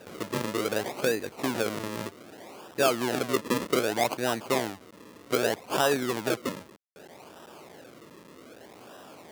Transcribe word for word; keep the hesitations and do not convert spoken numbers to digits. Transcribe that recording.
de respect, excuse me. Yeah, you want to be prepared, that's the answer. But I tell you the difference.